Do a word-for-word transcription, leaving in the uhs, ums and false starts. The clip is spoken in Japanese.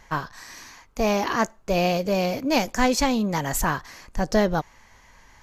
で、あって、で、ね、会社員ならさ、例えば、